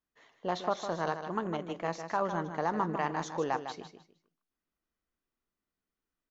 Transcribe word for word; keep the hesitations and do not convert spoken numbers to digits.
Les forces electromagnètiques causen que la membrana es col·lapsi.